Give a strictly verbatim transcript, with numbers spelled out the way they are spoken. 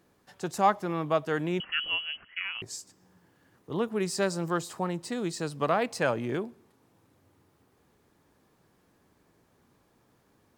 to talk to them about their need for Christ. But look what he says in verse twenty-two. He says, but I tell you,